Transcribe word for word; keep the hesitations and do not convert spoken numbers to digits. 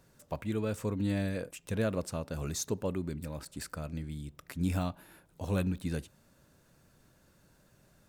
V papírové formě dvacátého čtvrtého listopadu by měla z tiskárny vyjít kniha Ohlédnutí za